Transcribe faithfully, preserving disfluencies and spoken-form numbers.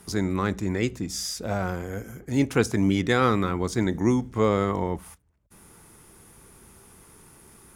In the nineteen eighties, uh, interest in media, and I was in a group uh, of